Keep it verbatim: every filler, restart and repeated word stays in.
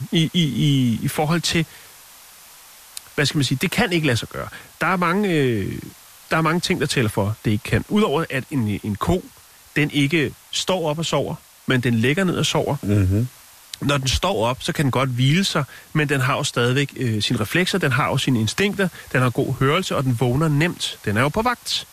i, i, i, i forhold til, hvad skal man sige, det kan ikke lade sig gøre. Der er mange, øh, der er mange ting, der tæller for, det ikke kan. Udover at en, en ko, den ikke står op og sover, men den ligger ned og sover. Mm-hmm. Når den står op, så kan den godt hvile sig, men den har jo stadigvæk øh, sine reflekser, den har jo sine instinkter, den har god hørelse, og den vågner nemt. Den er jo på vagt.